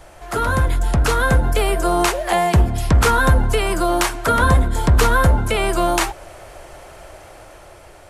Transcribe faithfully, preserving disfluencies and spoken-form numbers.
Contigo, ey, contigo, con, contigo.